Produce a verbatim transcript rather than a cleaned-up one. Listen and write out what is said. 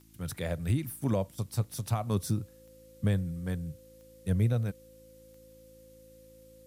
Hvis man skal have den helt fuld op, så, så, så tager det noget tid. Men, men jeg mener,